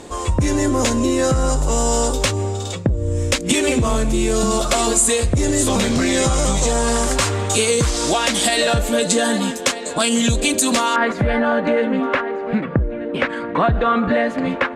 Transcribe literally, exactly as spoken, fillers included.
Give me money, oh, oh. Give me money, oh, oh. Say, give me money, oh, oh. Yeah, one hell of a journey. When you look into my eyes, you're not getting me. Hmm. Yeah, God don't bless me.